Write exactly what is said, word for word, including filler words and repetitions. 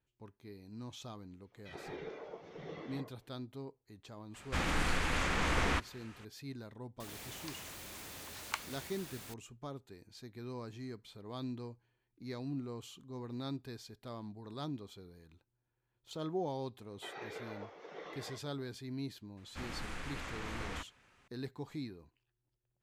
porque no saben lo que hacen. Mientras tanto, echaban suerte, entre sí la ropa de Jesús. La gente, por su parte, se quedó allí observando, y aún los gobernantes estaban burlándose de él. Salvó a otros, decían, que se salve a sí mismo, si es el Cristo de Dios, el escogido.